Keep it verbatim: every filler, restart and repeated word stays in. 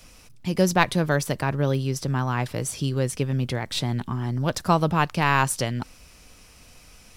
it goes back to a verse that God really used in my life as he was giving me direction on what to call the podcast. And